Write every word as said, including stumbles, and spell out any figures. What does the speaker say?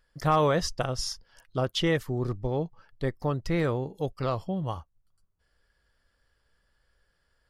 Ankaŭ estas la ĉefurbo de Konteo Oklahoma.